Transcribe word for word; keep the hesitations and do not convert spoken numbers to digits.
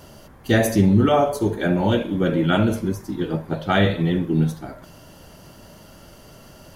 Kerstin Müller zog erneut über die Landesliste ihrer Partei in den Bundestag ein.